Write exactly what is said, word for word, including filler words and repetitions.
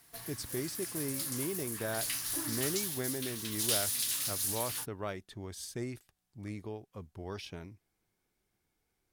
It's basically meaning that many women in the U S have lost the right to a safe, legal abortion.